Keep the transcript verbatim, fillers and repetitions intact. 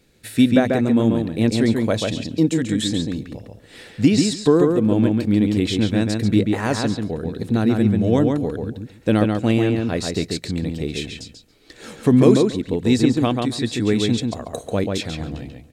Feedback in the moment, answering questions, introducing people. These spur-of-the-moment communication events can be as important, if not even more important, than our planned high-stakes communications. For most people, these impromptu situations are quite challenging.